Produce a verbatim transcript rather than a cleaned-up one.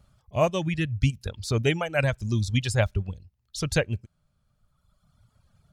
although we did beat them. So they might not have to lose. We just have to win. So technically.